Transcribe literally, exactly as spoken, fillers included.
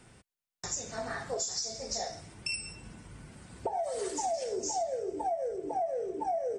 健康码或查身份证。